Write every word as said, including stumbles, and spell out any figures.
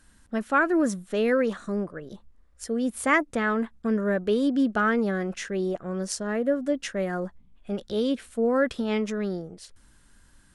My father was very hungry, so he sat down under a baby banyan tree on the side of the trail and ate four tangerines.